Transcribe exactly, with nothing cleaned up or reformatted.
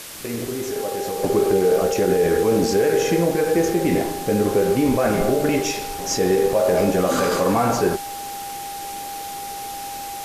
Prin cui se poate să făcut acele vânzări și nu cred că este bine, pentru că din banii publici se poate ajunge la performanță.